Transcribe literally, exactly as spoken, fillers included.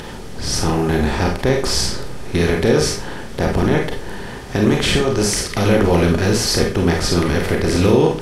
sound and haptics. Here it is. Tap on it and make sure this alert volume is set to maximum. If it is low,